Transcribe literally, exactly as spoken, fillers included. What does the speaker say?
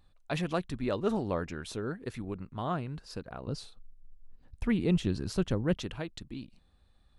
"I should like to be a little larger, sir, if you wouldn't mind," said Alice. "Three inches is such a wretched height to be."